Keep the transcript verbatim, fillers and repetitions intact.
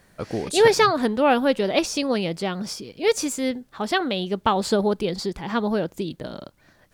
的过程。因为像很多人会觉得，哎、欸，新闻也这样写，因为其实好像每一个报社或电视台，他们会有自己的